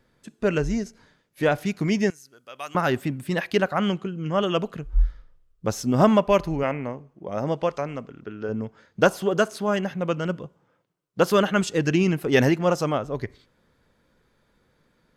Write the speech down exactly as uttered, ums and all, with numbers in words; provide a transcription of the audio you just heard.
سوبر لذيذ. في في كوميديانز بعد معي في فيني احكي لك عنهم كل من هلا لبكره، بس انه اهم بارت هو عنا واهم بارت عنا بال انه ذاتس ذاتس واي نحن بدنا نبقى، ذاتس واي نحن مش قادرين. يعني هذيك مره سمعت اوكي